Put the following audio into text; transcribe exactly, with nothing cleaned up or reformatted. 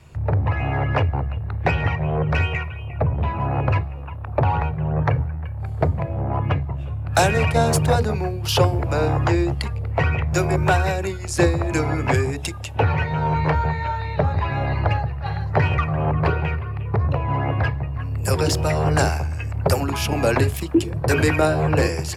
Allez, casse-toi de mon champ magnétique, de mes manies et de mes tics. Ne reste pas là, dans le champ maléfique de mes malaises